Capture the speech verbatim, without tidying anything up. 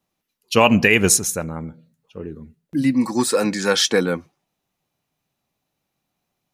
Jordan Davis ist der Name. Entschuldigung. Lieben Gruß an dieser Stelle.